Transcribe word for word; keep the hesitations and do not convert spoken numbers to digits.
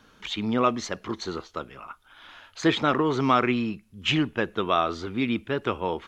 Přiměla by se prudce zastavila. Slečna Rosemary Gilpettová z Vily Peterhof